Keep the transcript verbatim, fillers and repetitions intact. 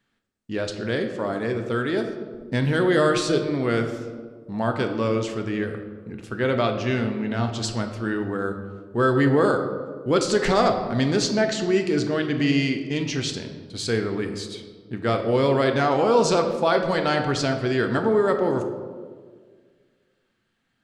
yesterday, Friday the thirtieth, and here we are sitting with market lows for the year. Forget about June, we now just went through where, where we were. What's to come? I mean, this next week is going to be interesting, to say the least. You've got oil right now. Oil's up five point nine percent for the year. Remember we were up over